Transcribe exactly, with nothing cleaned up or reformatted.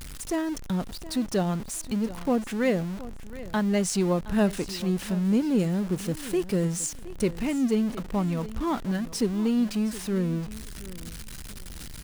Stand up to dance in a quadrille, unless you are perfectly familiar with the figures, depending upon your partner to lead you through.